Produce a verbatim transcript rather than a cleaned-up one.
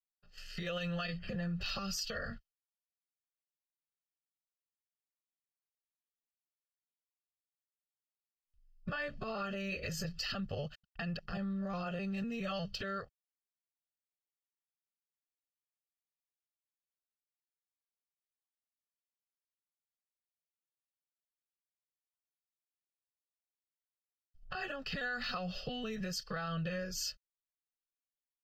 feeling like an imposter. My body is a temple, and I'm rotting in the altar. I don't care how holy this ground is.